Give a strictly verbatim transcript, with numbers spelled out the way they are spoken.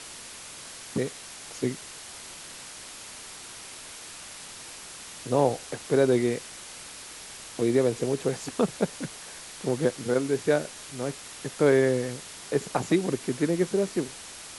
Sí, sí. No, espérate que hoy día pensé mucho eso. Como que Real decía, no, es, esto es, es así porque tiene que ser así.